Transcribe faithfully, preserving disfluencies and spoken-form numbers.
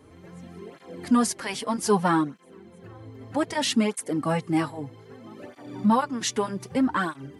Knusprig und so warm. Butter schmilzt in Gold Nero. Morgenstund im Arm.